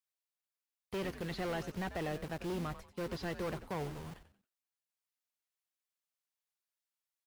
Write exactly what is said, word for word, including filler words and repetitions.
Tiedätkö ne sellaiset näpelöitävät limat, joita sai tuoda kouluun?